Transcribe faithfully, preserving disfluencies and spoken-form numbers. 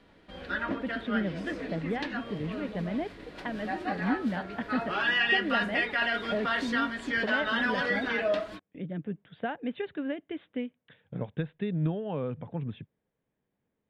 Petit souvenir de Stadia, vu que de jouer avec la manette Amazon Luna. Et un peu de tout ça. Messieurs, est-ce que vous avez testé? Alors testé, non. Euh, par contre, je me suis